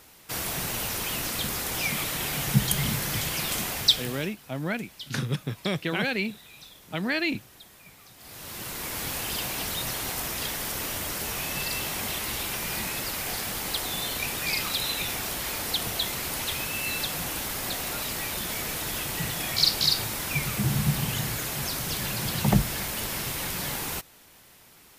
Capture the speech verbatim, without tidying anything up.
Are you ready? I'm ready. Get ready. I'm ready.